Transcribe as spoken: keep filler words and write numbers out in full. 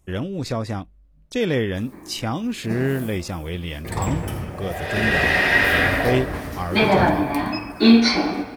人物肖像，这类人强实类象为脸长，个子中等，脸黑，耳朵正常。